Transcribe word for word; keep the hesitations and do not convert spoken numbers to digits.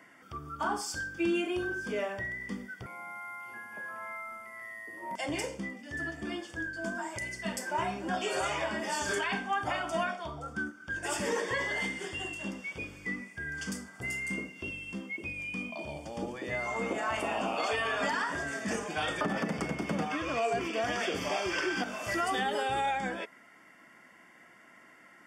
Aspirintje. En nu? Je doet er een puntje van de tong bij, iets verder bij. Nog iets verder. Ja, schrijf gewoon het hele woord op. Oh ja. Oh ja, ja. Oh ja. Ja? Ik duurt nog wel even daar. Sneller.